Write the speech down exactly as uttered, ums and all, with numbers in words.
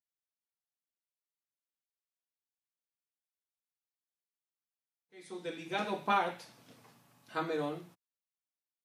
Okay, so the ligado part, hammer-on,